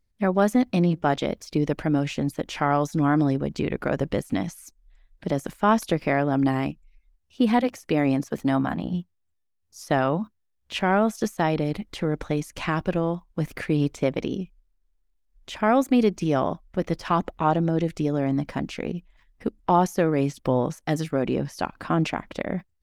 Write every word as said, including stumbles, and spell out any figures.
There wasn't any budget to do the promotions that Charles normally would do to grow the business, but as a foster care alumni, he had experience with no money. So, Charles decided to replace capital with creativity. Charles made a deal with the top automotive dealer in the country, who also raised bulls as a rodeo stock contractor.